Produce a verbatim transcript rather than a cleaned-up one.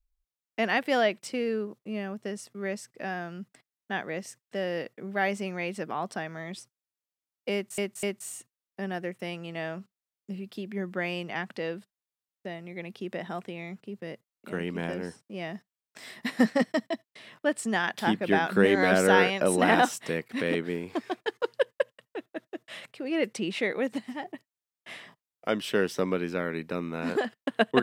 And I feel like, too, you know, with this risk, um, not risk, the rising rates of Alzheimer's, it's it's it's another thing, you know, if you keep your brain active, then you're going to keep it healthier, keep it... Gray know, matter. Those, yeah. Let's not talk keep about your gray neuroscience matter elastic, now. Baby. Can we get a t-shirt with that? I'm sure somebody's already done that. We're